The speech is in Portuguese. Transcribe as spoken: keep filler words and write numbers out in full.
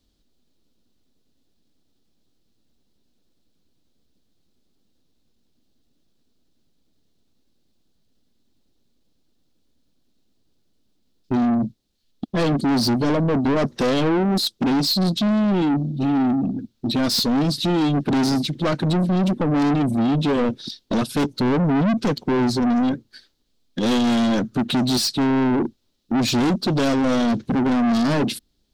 Sim. É, inclusive ela mudou até os preços de, de, de ações de empresas de placa de vídeo, como a Nvidia, ela afetou muita coisa, né? É, porque diz que o, o jeito dela programar é